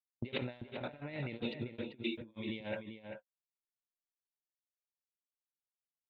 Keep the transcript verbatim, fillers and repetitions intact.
Dia pernah apa namanya, nilainya nilai dua miliar miliar.